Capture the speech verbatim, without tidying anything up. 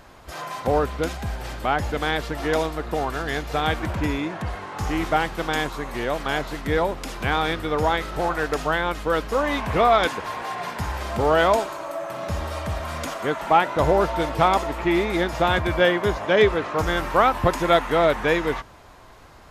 Horston back to Massengill in the corner, inside to Key. Key back to Massengill. Massengill now into the right corner to Brown for a three. Good. Burrell gets back to Horston, top of the key, inside to Davis. Davis from in front puts it up good. Davis